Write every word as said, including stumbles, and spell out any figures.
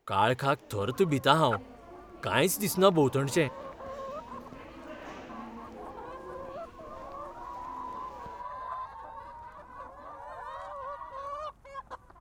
काळखाक थर्त भितां हांव, कांयच दिसना भोंवतणचें.